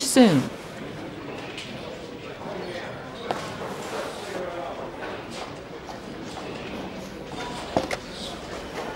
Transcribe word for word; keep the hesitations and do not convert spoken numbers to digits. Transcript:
soon.